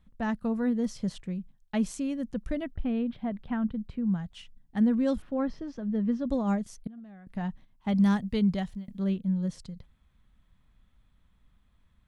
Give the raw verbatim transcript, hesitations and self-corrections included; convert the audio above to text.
back over this history, I see that the printed page had counted too much, and the real forces of the visible arts in America had not been definitely enlisted.